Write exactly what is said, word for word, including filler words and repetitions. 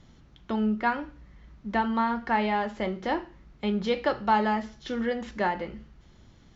Tongkang Dhammakaya Centre and Jacob Ballas Children's Garden